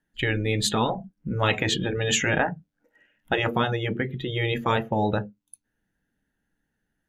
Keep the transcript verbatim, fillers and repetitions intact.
during the install, in my case it's administrator, and you'll find the Ubiquiti Unify folder.